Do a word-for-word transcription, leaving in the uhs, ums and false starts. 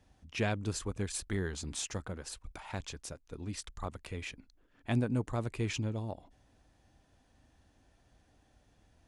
jabbed us with their spears and struck at us with the hatchets at the least provocation, and at no provocation at all.